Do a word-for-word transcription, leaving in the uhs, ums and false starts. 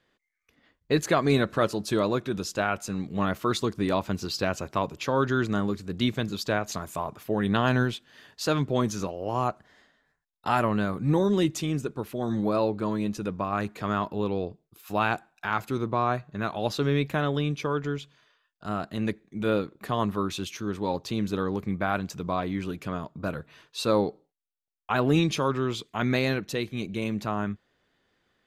It's got me in a pretzel too. I looked at the stats, and when I first looked at the offensive stats, I thought the Chargers, and then I looked at the defensive stats, and I thought the forty-niners. Seven points is a lot. I don't know. Normally, teams that perform well going into the bye come out a little flat after the bye, and that also made me kind of lean Chargers. Uh, and the the converse is true as well. Teams that are looking bad into the bye usually come out better. So I lean Chargers. I may end up taking it game time.